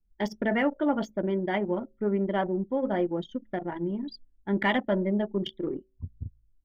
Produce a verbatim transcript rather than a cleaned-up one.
Es preveu que l'abastament d'aigua provindrà d'un pou d'aigües subterrànies encara pendent de construir.